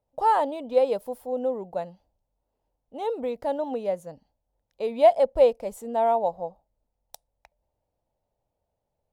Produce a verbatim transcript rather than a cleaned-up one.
Kwa a ne dua yɛ fufuo no reguan. Ne mmirika no mu yɛ dzen. Ewia epue kɛse nara wɔ hɔ.